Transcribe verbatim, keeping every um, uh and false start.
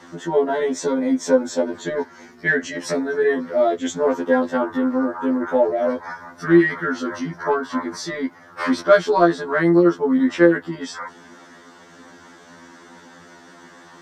two oh nine, eight seven eight, seven seven two. Here at Jeeps Unlimited, uh, just north of downtown Denver, Denver, Colorado. Three acres of Jeep parts. You can see we specialize in Wranglers, but we do Cherokees,